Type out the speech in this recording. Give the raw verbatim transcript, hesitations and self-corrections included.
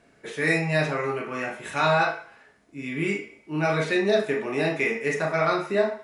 reseñas, a ver dónde me podía fijar, y vi unas reseñas que ponían que esta fragancia